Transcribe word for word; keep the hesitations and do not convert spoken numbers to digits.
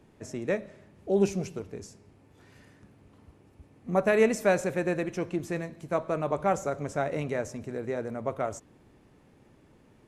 ile oluşmuştur tez. Materyalist felsefede de birçok kimsenin kitaplarına bakarsak, mesela Engels'inkileri, diğerlerine bakarsak,